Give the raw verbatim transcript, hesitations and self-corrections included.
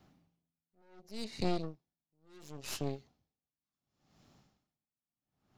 найди фильм выживший